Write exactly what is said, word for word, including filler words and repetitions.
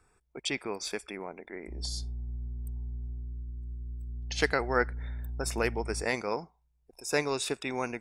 which equals fifty-one degrees. To check out work, let's label this angle. If this angle is fifty-one